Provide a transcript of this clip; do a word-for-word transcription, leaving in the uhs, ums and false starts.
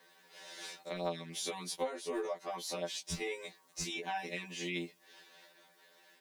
Um, so inspired story dot com slash ting, T I N G.